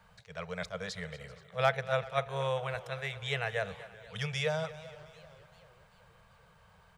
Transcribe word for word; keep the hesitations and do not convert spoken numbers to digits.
¿Qué tal? Buenas tardes y bienvenido. Hola, ¿qué tal, Paco? Buenas tardes y bien hallado. Hoy un día